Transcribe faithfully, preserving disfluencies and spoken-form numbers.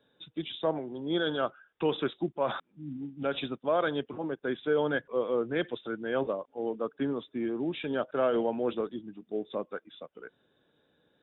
Što se tiče samog miniranja, to sve skupa, znači zatvaranje prometa i sve one uh, neposredne jel da, ovoga, aktivnosti rušenja traju vam možda između pol sata i sat vremena.